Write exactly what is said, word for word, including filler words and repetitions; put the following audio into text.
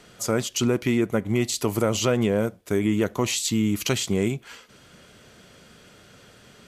Czy lepiej jednak mieć to wrażenie tej jakości wcześniej?